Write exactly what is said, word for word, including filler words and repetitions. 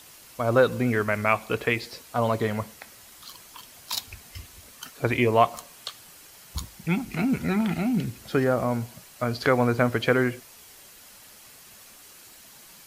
When I let it linger in my mouth, the taste, I don't like it anymore. I have to eat a lot. Mm, mm, mm, mm. So yeah, um, I just got one of the time for cheddar.